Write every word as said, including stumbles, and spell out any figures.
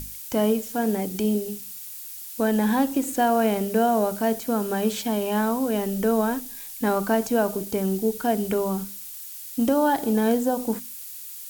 taifa na dini. Wana haki sawa ya ndoa wakati wa maisha yao ya ndoa na wakati wa kutenguka ndoa. Ndoa inaweza